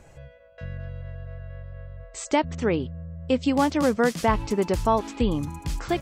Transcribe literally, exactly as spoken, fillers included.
Step three. If you want to revert back to the default theme, click